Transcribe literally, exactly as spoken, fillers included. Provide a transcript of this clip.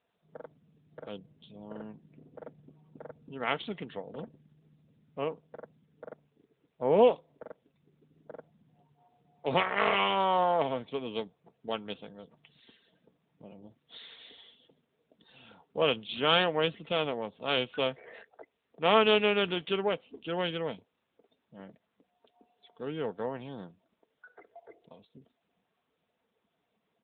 I don't... You actually controlled it? Oh. Oh! Oh! So there's a one missing, but whatever. What a giant waste of time that was. Alright, so... No, no, no, no, no, get away. Get away, get away. Alright. Screw you, go in here. Bastards.